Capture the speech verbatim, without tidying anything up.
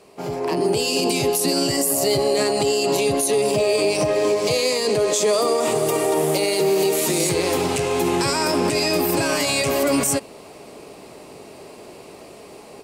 I need you to listen, I need you to hear, and don't show any fear. I've been flying from